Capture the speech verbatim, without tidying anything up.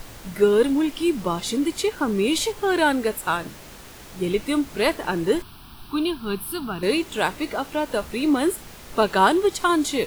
غٲر مُلکی باشنٛدٕ چھِ ہمیشہِ حٲران گژھان ییٚلہِ تِم پرٛٮ۪تھ اندٕ کُنہِ حٲدثہٕ ورٲے ٹریفک افراتفری منٛز پکان وٕچھان چھِ۔